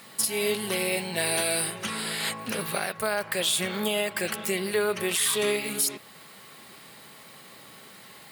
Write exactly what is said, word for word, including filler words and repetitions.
Давай покажи мне, как ты любишь жить.